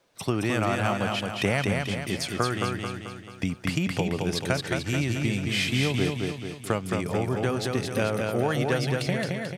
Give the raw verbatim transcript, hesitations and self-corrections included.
clued in on how much damage it's hurting the people of this country. He is being shielded from the overdose, uh, or he doesn't care.